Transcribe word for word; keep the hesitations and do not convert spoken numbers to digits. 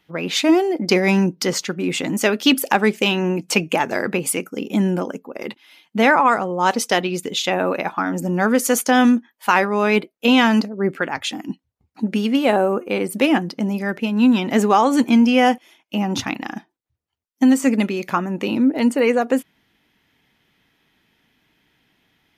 during distribution. So it keeps everything together, basically, in the liquid. There are a lot of studies that show it harms the nervous system, thyroid, and reproduction. B V O is banned in the European Union, as well as in India and China. And this is going to be a common theme in today's episode.